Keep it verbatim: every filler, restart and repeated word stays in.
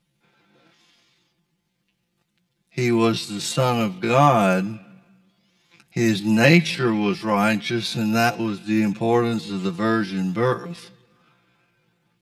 He was the Son of God. His nature was righteous, and that was the importance of the virgin birth.